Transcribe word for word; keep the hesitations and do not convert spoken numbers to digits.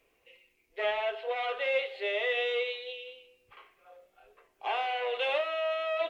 That's what they say. Although